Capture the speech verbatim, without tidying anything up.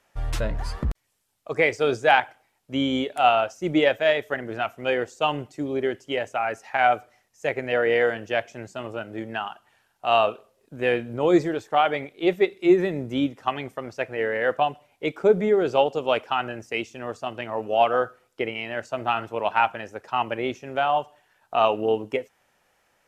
Thanks. Okay, so Zach, the uh, C B F A, for anybody who's not familiar, some two liter T S Is have secondary air injection, some of them do not. Uh, the noise you're describing, if it is indeed coming from a secondary air pump, it could be a result of like condensation or something, or water getting in there. Sometimes what will happen is the combination valve uh, will get